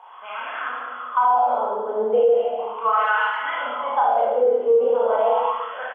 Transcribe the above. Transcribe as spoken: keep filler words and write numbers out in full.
हम मंदिर द्वारा इससे संबंधित जो भी हमारे